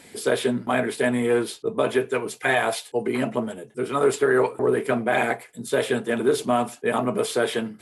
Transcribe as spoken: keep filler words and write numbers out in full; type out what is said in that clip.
session, my understanding is the budget that was passed will be implemented. There's another scenario where they come back in session at the end of this month, the omnibus session,